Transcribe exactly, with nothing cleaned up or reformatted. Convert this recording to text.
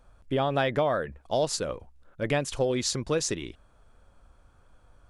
Be on thy guard, also, against holy simplicity.